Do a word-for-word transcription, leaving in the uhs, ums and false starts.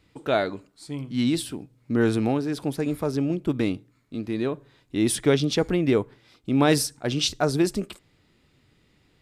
o cargo. Sim. E isso, meus irmãos, eles conseguem fazer muito bem, entendeu? E é isso que a gente aprendeu. E, mas a gente, às vezes, tem que